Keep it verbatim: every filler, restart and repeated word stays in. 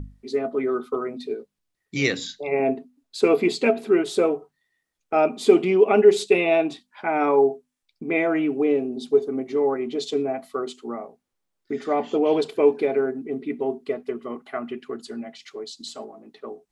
example you're referring to. Yes. And so if you step through, so um, so do you understand how Mary wins with a majority just in that first row? We drop the lowest vote getter and people get their vote counted towards their next choice and so on until